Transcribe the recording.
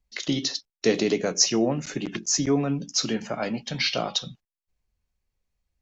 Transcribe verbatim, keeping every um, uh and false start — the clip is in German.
Mitglied der Delegation für die Beziehungen zu den Vereinigten Staaten.